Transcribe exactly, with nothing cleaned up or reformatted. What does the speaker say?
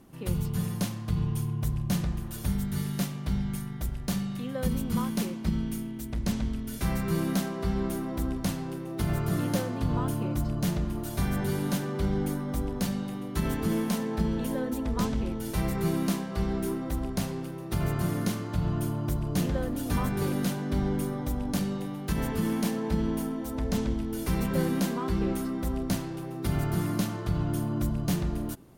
Market. E-learning market. E-learning market. E-learning market. E-learning market. E-learning market.